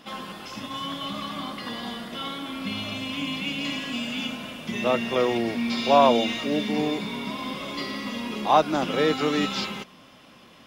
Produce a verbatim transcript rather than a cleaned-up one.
Dakle, u plavom uglu Adnan Redžović.